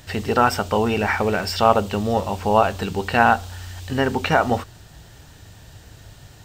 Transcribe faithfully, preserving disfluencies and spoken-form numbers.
في دراسة طويلة حول أسرار الدموع وفوائد البكاء أن البكاء مفيد